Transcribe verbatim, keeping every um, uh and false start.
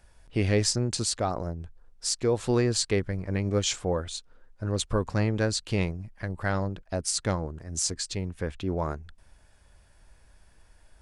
He hastened to Scotland, skillfully escaping an English force, and was proclaimed as king and crowned at Scone in sixteen fifty-one.